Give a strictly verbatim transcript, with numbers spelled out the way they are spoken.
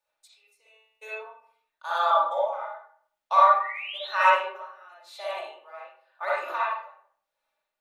to, um, or are you even hiding behind shame, right? Are you hiding?